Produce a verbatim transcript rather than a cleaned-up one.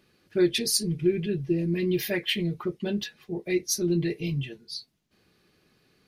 Purchase included their manufacturing equipment for eight-cylinder engines.